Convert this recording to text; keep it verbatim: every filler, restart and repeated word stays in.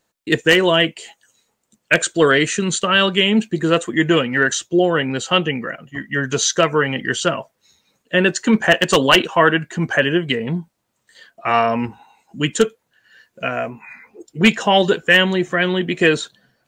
if they like exploration style games, because that's what you're doing. You're exploring this hunting ground. You're, you're discovering it yourself. And it's comp it's a lighthearted competitive game. Um, we took, um, we called it family friendly because